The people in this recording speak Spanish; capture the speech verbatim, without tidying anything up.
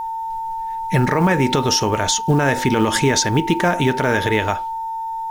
En Roma editó dos obras, una de filología semítica y otra de griega.